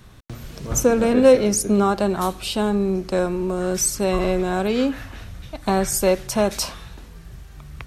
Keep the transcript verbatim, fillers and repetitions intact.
Surrender is not an option, the mercenary accepted.